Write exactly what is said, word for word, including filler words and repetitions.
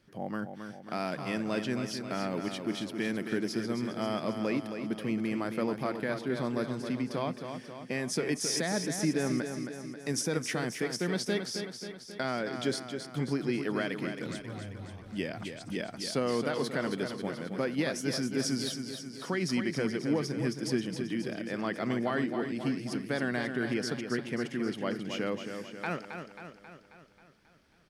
Palmer uh, in Legends, uh, which which has been a criticism uh, of late between me and my fellow podcasters on Legends T V Talk. And so it's sad to see them, instead of trying to fix their mistakes, uh, just just completely eradicate them. Yeah, yeah. So that was kind of a disappointment. But yes, this is this is crazy because it wasn't his decision to do that. And like, I mean, why are you? He, he's a veteran actor. He has such great chemistry with his wife in the show. I don't. I don't. I don't.